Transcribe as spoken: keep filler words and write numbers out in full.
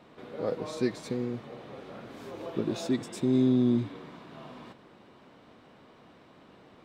Like the sixteen. With the sixteen.